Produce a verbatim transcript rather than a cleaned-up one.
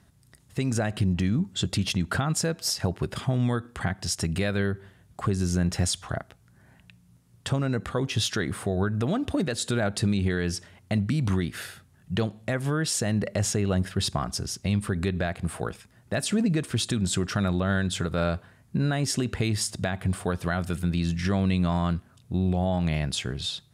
Things I can do, so teach new concepts, help with homework, practice together, quizzes and test prep. Tone and approach is straightforward. The one point that stood out to me here is, and be brief. Don't ever send essay length responses. Aim for good back and forth. That's really good for students who are trying to learn sort of a nicely paced back and forth rather than these droning on long answers.